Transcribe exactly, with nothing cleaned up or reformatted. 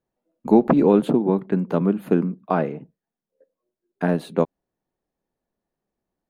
Gopi also worked in Tamil film "I" as Doctor